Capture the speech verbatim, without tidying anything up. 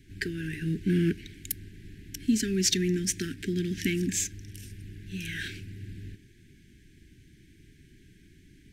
God, I hope not. He's always doing those thoughtful little things. Yeah.